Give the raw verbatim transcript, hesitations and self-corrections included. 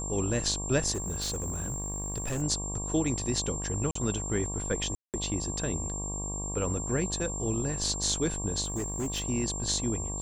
or less blessedness of a man depends, according to this doctrine, not on the degree of perfection which he has attained, but on the greater or less swiftness with which he is pursuing it.